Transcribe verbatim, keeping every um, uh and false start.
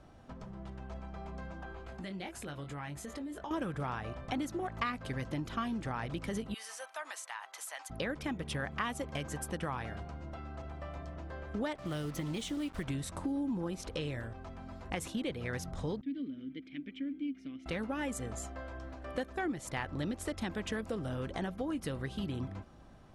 The next level drying system is auto dry and is more accurate than time dry because it uses a thermostat to sense air temperature as it exits the dryer. Wet loads initially produce cool, moist air. As heated air is pulled through the load, the temperature of the exhaust air rises. The thermostat limits the temperature of the load and avoids overheating,